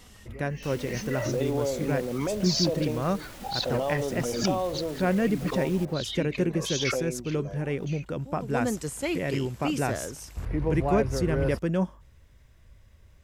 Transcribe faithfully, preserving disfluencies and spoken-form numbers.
projek yang telah menerima surat setuju terima atau S S T kerana dipercayai dibuat secara tergesa-gesa sebelum Pilihan Raya Umum ke empat belas P R U empat belas. Berikut sidang media penuh